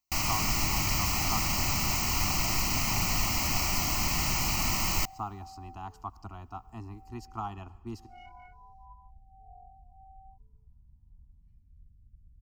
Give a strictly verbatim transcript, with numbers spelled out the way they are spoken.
sarjassa niitä X-faktoreita. Ensinnäkin Chris Kreider, viisikymmentä